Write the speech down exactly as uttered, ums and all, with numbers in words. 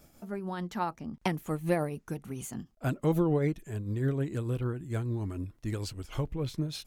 Everyone talking, and for very good reason. An overweight and nearly illiterate young woman deals with hopelessness